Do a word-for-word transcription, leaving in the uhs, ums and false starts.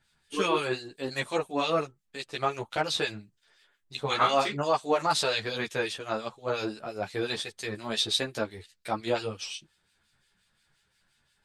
Yo, el, el mejor jugador, este Magnus Carlsen, dijo que no Ajá, va, sí. no va a jugar más al ajedrez tradicional, va a jugar al, al ajedrez este nueve sesenta que cambias los,